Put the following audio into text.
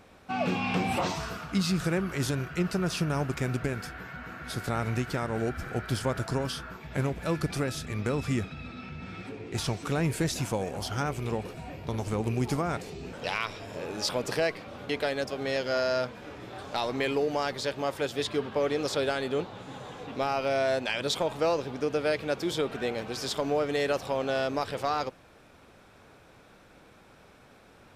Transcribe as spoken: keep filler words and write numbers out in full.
Easy Grem is een internationaal bekende band. Ze traden dit jaar al op op de Zwarte Cross en op Alcatraz in België. Is zo'n klein festival als Havenrock dan nog wel de moeite waard? Ja, het is gewoon te gek. Hier kan je net wat meer, uh, ja, wat meer lol maken, zeg maar. Fles whisky op het podium, dat zou je daar niet doen. Maar uh, nee, dat is gewoon geweldig. Ik bedoel, daar werk je naartoe, zulke dingen. Dus het is gewoon mooi wanneer je dat gewoon uh, mag ervaren.